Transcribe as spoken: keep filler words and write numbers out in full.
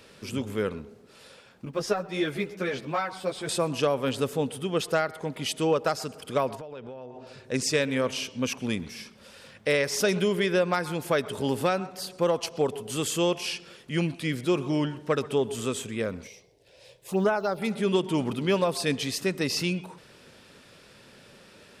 do Governo. No passado dia vinte e três de março, a Associação de Jovens da Fonte do Bastardo conquistou a Taça de Portugal de voleibol em séniores masculinos. É, sem dúvida, mais um feito relevante para o desporto dos Açores e um motivo de orgulho para todos os açorianos. Fundada a vinte e um de outubro de mil novecentos e setenta e cinco,